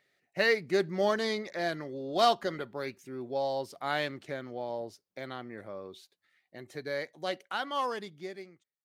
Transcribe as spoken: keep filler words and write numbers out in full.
Hey, good morning and welcome to Breakthrough Walls. I am Ken Walls and I'm your host. And today, like, I'm already getting